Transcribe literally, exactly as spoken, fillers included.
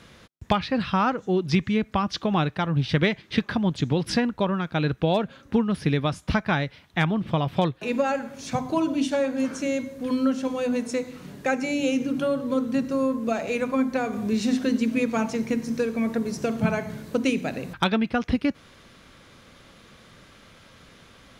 পাশের হার ও জিপিএ পাঁচ কমার কারণ হিসেবে শিক্ষামন্ত্রী বলছেন করোনাকালের পর পূর্ণ সিলেবাস থাকায় এমন ফলাফল। এবার সকল বিষয় হয়েছে, পূর্ণ সময় হয়েছে, কাজেই এই দুটোর মধ্যে তো এরকম একটা, বিশেষ করে জিপিএ পাঁচের ক্ষেত্রে তো এরকম একটা বিস্তর ফারাক হতেই পারে। আগামীকাল থেকে